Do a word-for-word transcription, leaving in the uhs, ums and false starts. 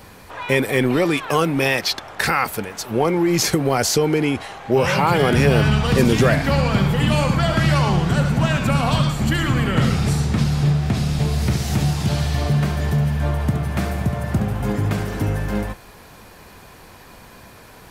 And, and really unmatched confidence. One reason why so many were high on him in the draft. Going for your very own Atlanta Hawks cheerleaders.